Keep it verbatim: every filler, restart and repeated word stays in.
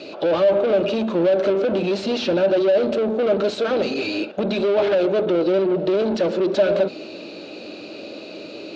oo ah kulankii koowaad kalfadhigiisii shanaad ayaa intuu kulanka soconayay guddiga waxa ay uga doodeen mudaynta furitaanka